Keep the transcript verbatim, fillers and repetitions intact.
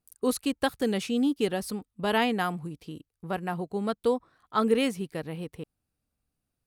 اس کی تخت نشینی کی رسم برائے نام ہوئی تھی ورنہ حکومت تو انگریز ہی کر رہے تھے۔